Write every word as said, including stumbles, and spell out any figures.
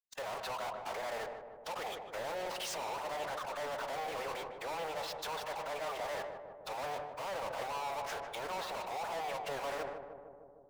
手難聴が挙げられる。特に母音認識数を大幅に書く個体は過電に及び両耳が失調した個体が見られる。共に R の体毛を持つ誘導子の交配によって生まれる。